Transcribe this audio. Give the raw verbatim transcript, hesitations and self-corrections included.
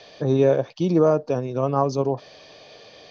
هي احكي لي بقى، يعني لو انا عاوز اروح.